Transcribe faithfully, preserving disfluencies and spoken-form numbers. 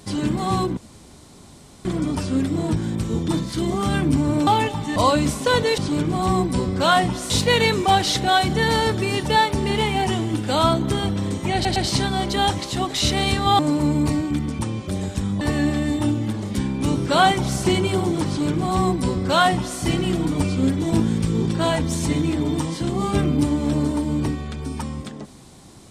Unutur mu, unutur mu? Oysa düşür mu bu kalp? İşlerim başkaydı, birdenbire yarım kaldı. Yaşanacak çok şey var. Bu kalp seni unutur mu? Bu kalp seni unutur mu? Bu kalp seni unutur mu?